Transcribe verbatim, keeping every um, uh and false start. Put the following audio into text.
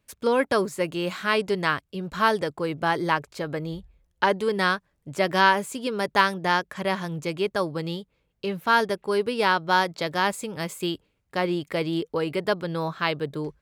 explore ꯇꯧꯖꯒꯦ ꯍꯥꯏꯗꯨꯅ ꯏꯝꯐꯥꯜꯗ ꯀꯣꯏꯕ ꯂꯥꯛꯆꯕꯅꯤ, ꯑꯗꯨꯅ ꯖꯒꯥ ꯑꯁꯤꯒꯤ ꯃꯇꯥꯡꯗ ꯈꯔ ꯍꯪꯖꯒꯦ ꯇꯧꯕꯅꯤ, ꯏꯝꯐꯥꯜꯗ ꯀꯣꯏꯕ ꯌꯥꯕ ꯖꯒꯥꯁꯤꯡ ꯑꯁꯤ ꯀꯔꯤ ꯀꯔꯤ ꯑꯣꯏꯒꯗꯕꯅꯣ ꯍꯥꯏꯕꯗꯨ